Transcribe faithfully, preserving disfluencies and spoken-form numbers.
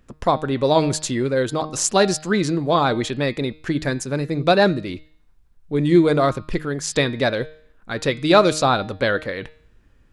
The property belongs to you. There is not the slightest reason why we should make any pretense of anything but enmity. When you and Arthur Pickering stand together, I take the other side of the barricade.